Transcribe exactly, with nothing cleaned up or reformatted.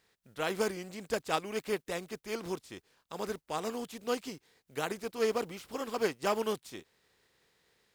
Driver ইঞ্জিনটা চালু রেখে ট্যাঙ্কে তেল ভরছে। আমাদের পালানো উচিত নয় কি? গাড়িতে তো এবার বিস্ফোরণ হবে যা মনে হচ্ছে।